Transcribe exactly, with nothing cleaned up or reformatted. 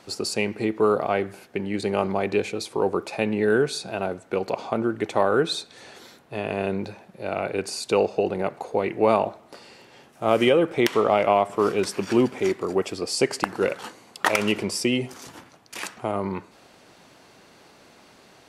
It's the same paper I've been using on my dishes for over ten years, and I've built a hundred guitars, and uh, it's still holding up quite well. Uh, the other paper I offer is the blue paper, which is a sixty grit, and you can see um,